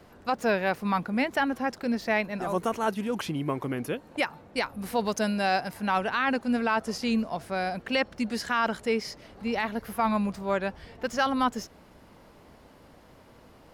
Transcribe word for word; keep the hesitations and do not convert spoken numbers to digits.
Wat er uh, voor mankementen aan het hart kunnen zijn. En ja, ook... Want dat laten jullie ook zien, die mankementen? Ja, ja bijvoorbeeld een, uh, een vernauwde aarde kunnen we laten zien. Of uh, een klep die beschadigd is, die eigenlijk vervangen moet worden. Dat is allemaal te